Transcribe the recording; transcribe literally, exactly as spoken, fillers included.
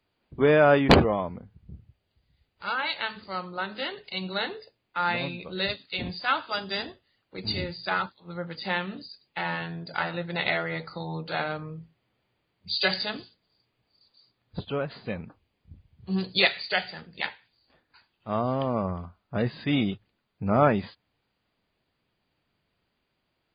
Where are you from? I am from London, England. I London. live in South London, which mm. is south of the River Thames, and I live in an area called um, Streatham. Streatham? Mm-hmm. Yeah, Streatham, yeah. Ah, I see. Nice.